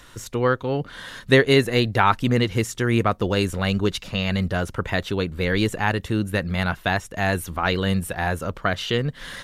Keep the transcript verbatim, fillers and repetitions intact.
historical. There is a documented history about the ways language can and does perpetuate various attitudes that manifest as violence, as oppression.